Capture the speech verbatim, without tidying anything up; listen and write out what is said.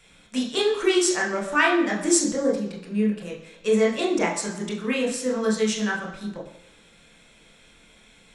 The increase and refinement of this ability to communicate is an index of the degree of civilization of a people.